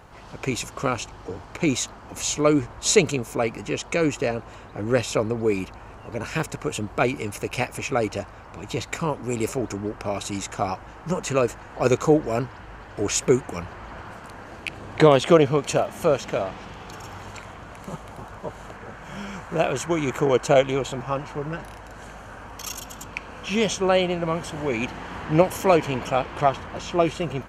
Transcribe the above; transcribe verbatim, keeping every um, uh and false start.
a piece of crust or a piece of slow sinking flake that just goes down and rests on the weed. I'm going to have to put some bait in for the catfish later, but I just can't really afford to walk past these carp. Not till I've either caught one or spooked one. Guys, got him hooked up, first carp. That was what you call a totally awesome hunch, wasn't it? Just laying in amongst the weed, not floating crust, a slow sinking